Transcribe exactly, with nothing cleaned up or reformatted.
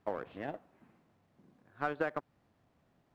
Hours. Yep. How does that compare?